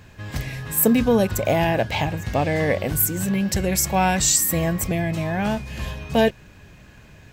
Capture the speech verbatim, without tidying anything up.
Some people like to add a pat of butter and seasoning to their squash, sans marinara, but